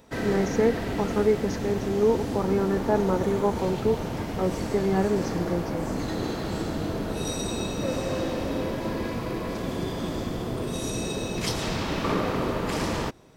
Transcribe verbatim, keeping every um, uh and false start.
Naizek osorik eskaintzen du orri honetan Madrilgo Kontu Auzitegiaren sententzia.